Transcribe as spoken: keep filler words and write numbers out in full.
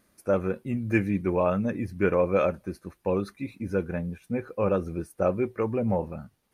Wystawy indywidualne i zbiorowe artystów polskich i zagranicznych oraz wystawy problemowe